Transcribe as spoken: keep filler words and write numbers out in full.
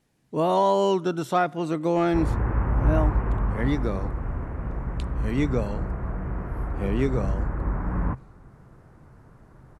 Well, the disciples are going, well, here you go. Here you go. Here you go.